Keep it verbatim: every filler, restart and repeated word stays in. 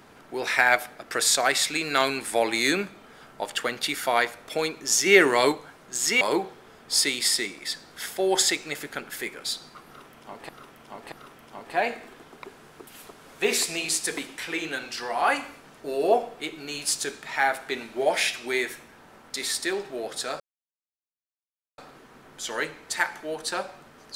will have a precisely known volume of twenty-five point zero zero cc's. Four significant figures. Okay, okay, okay. This needs to be clean and dry, or it needs to have been washed with distilled water, sorry, tap water,